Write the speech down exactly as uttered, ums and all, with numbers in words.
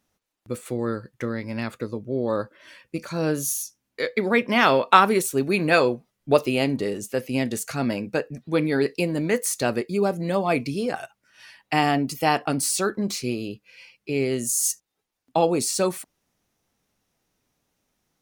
before, during, and after the war, because right now, obviously, we know what the end is, that the end is coming. But when you're in the midst of it, you have no idea. And that uncertainty is always so